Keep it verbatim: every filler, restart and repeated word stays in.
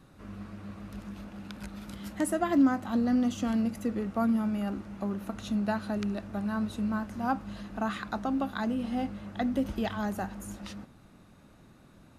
هسه بعد ما تعلمنا شلون نكتب البولينوميال او الفانكشن داخل برنامج الماتلاب، راح اطبق عليها عدة اعازات.